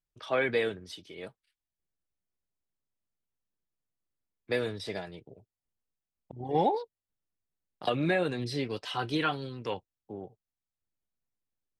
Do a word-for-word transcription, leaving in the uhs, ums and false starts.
덜 매운 음식이에요? 매운 음식 아니고. 어? 안 매운 음식이고 닭이랑도 없고